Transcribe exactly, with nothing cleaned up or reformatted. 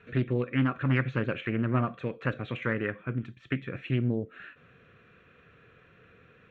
people in upcoming episodes, actually, in the run-up to Test Match Australia. Hoping to speak to a few more